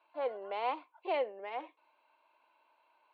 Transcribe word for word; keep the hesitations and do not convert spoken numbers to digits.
เห็นไหมเห็นไหม